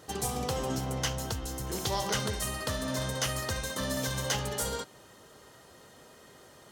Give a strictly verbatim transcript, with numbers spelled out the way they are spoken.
You talking to me?